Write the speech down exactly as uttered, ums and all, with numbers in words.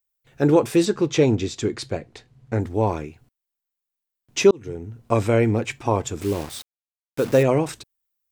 and what physical changes to expect and why. Children are very much part of loss, but they are often